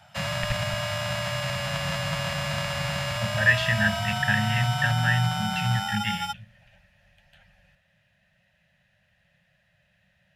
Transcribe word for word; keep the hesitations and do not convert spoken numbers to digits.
Operation at the Calienta mine continued today.